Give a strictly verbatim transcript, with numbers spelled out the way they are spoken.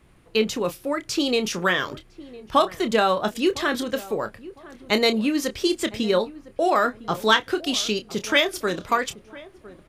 into a fourteen inch round. Poke the dough a few times with a fork, and then use a pizza peel or a flat cookie sheet to transfer the parchment.